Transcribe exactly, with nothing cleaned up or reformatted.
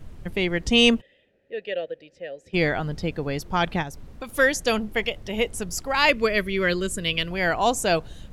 your favorite team. You'll get all the details here on the Takeaways podcast. But first, don't forget to hit subscribe wherever you are listening. And we are also